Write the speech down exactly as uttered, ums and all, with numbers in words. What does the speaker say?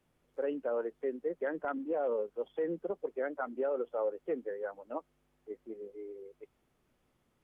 treinta adolescentes que han cambiado los centros porque han cambiado los adolescentes, digamos, ¿no? Es decir, eh,